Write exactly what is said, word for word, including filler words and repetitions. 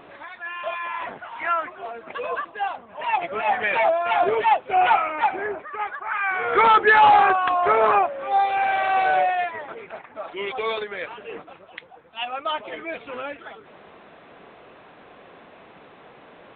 Combien? Doe het toch wel niet meer. Nee, wij maken een wissel, hè?